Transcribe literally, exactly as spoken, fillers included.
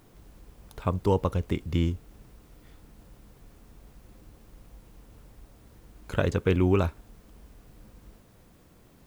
ทำตัวปกติดีใครจะไปรู้ล่ะ